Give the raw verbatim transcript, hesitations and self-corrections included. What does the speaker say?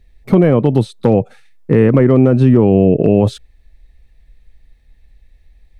去年、一昨年と、えー、まあいろんな事業を